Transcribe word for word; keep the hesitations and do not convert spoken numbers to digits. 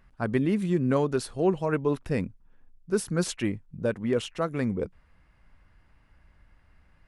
I believe you know this whole horrible thing, this mystery that we are struggling with.